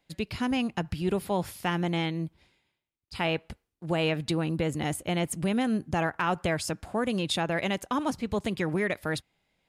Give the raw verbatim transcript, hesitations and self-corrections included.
becoming a beautiful feminine type way of doing business. And it's women that are out there supporting each other. And it's almost people think you're weird at first.